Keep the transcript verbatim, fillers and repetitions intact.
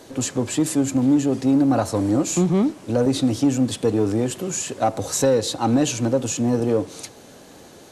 Τους υποψήφιους νομίζω ότι είναι μαραθώνιος, mm-hmm. δηλαδή συνεχίζουν τις περιοδίες τους. Από χθες, αμέσως μετά το συνέδριο,